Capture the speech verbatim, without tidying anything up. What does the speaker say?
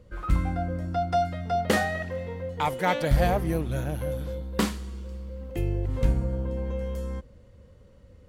I've got to have your love.